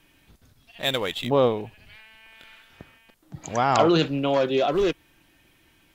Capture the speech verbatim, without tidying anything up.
And a white sheep. Whoa. Wow. I really have no idea. I really. Have